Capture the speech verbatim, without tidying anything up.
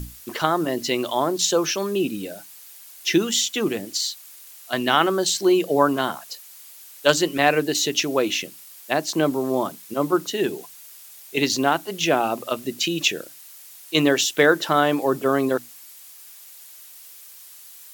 commenting on social media to students, anonymously or not. Doesn't matter the situation. That's number one. Number two, it is not the job of the teacher in their spare time or during their